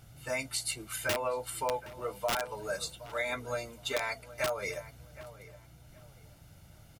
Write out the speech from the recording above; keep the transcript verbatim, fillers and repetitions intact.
thanks to fellow folk revivalist Rambling Jack Elliott.